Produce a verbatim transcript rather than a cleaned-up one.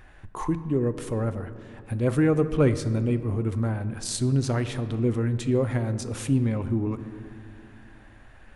Quit Europe forever, and every other place in the neighborhood of man, as soon as I shall deliver into your hands a female who will